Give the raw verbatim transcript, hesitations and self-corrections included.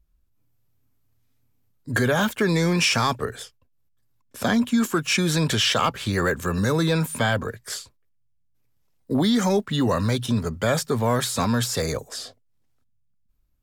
Good afternoon, shoppers. Thank you for choosing to shop here at Vermilion Fabrics. We hope you are making the best of our summer sales.